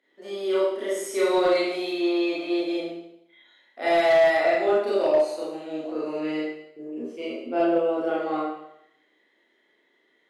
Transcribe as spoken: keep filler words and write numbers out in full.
di oppressione, di, di- di- è, è molto tosto comunque come, sì, bello drammatico.